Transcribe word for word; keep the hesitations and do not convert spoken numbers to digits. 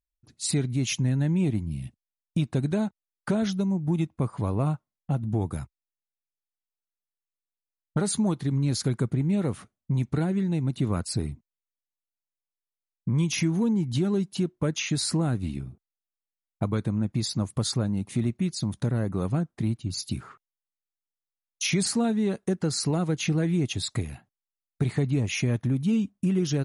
сердечное намерение, и тогда каждому будет похвала от Бога. Рассмотрим несколько примеров неправильной мотивации. «Ничего не делайте по тщеславию». Об этом написано в послании к Филиппийцам, вторая глава, третий стих. Тщеславие — это слава человеческая, приходящая от людей или же